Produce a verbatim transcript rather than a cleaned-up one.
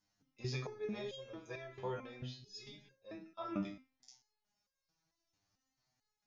is a combination of their forenames Ziv and Andy.